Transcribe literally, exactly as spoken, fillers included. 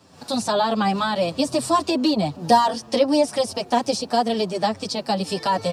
Un salar mai mare este foarte bine, dar trebuie să respectate și cadrele didactice calificate.